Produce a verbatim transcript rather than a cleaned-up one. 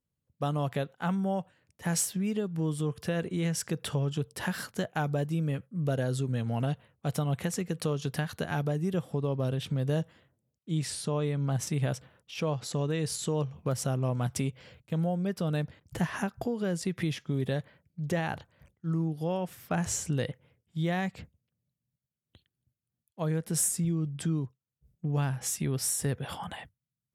بنا کرد. اما تصویر بزرگتر ای است که تاج و تخت ابدی بر از او میمانه و تنها کسی که تاج و تخت ابدی را خدا برش میده عیسی مسیح است، شاهزاده صلح و سلامتی که ما میتونیم تحقق از این پیشگویی را در لوقا فصل یک آیات سی و دو و سی و سه بخوانیم.